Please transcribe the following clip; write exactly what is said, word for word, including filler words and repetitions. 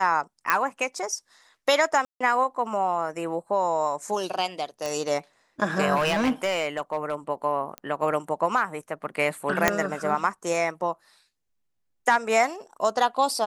hago sketches, pero también hago como dibujo full render, te diré. Que Ajá, obviamente lo cobro un poco, lo cobro un poco más, ¿viste? Porque es full render, me lleva ajá. más tiempo. También, otra cosa